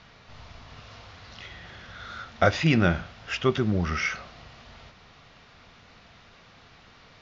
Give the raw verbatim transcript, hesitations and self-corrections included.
афина что ты можешь